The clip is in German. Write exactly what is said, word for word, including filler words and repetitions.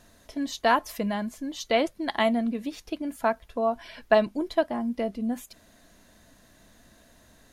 Die Staatsfinanzen stellten einen gewichtigen Faktor beim Untergang der Dynastie.